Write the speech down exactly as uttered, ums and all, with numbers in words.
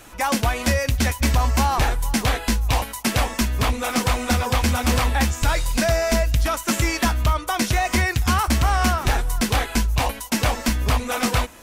Girl whining, check the bumper. Left, right, up, down, round and around and around and around. Excitement, just to see that bam bam shaking. Uh-huh. Left, right, up, down, round and around.